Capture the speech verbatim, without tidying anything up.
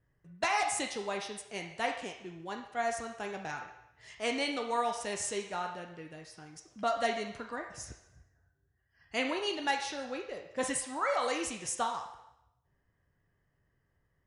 bad situations, and they can't do one frazzling thing about it. And then the world says, see, God doesn't do those things. But they didn't progress. And we need to make sure we do, because it's real easy to stop.